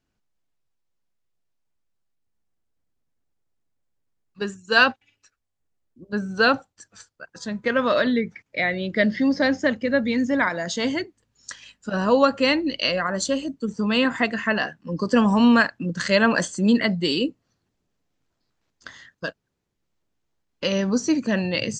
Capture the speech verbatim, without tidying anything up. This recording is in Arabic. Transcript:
بالظبط. بالظبط. عشان كده بقولك يعني كان في مسلسل كده بينزل على شاهد، فهو كان آه، على شاهد ثلاثمية وحاجة حلقة، من كتر ما هم متخيلة مقسمين قد ايه. ف- آه، بصي كان